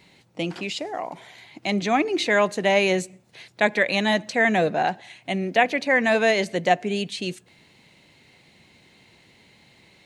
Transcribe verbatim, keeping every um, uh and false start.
Thank you, Cheryl. And joining Cheryl today is Doctor Anna Terranova. And Doctor Terranova is the Deputy Chief